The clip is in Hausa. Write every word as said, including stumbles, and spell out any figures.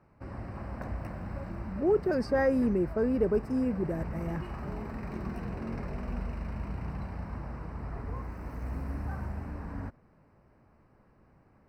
Butar shayi mai fari da baƙi guda ɗaya.